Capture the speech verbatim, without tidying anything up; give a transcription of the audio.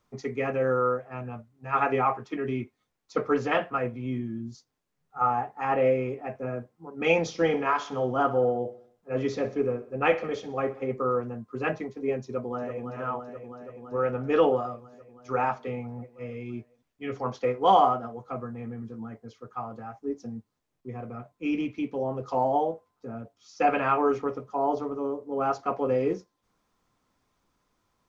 together and I've now had the opportunity to present my views uh, at a at the mainstream national level, and as you said, through the, the Knight Commission white paper and then presenting to the N C double A, and now we're in the middle of drafting a uniform state law that will cover name, image, and likeness for college athletes. And we had about eighty people on the call, uh, seven hours worth of calls over the, the last couple of days.